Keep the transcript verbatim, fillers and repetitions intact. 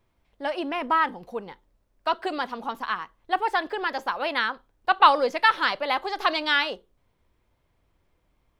แล้วอีแม่บ้านของคุณเนี่ยก็ขึ้นมาทำความสะอาดแล้วพอฉันขึ้นมาจากสระว่ายน้ำกระเป๋าหลุยส์ฉันก็หายไปแล้วคุณจะทำยังไง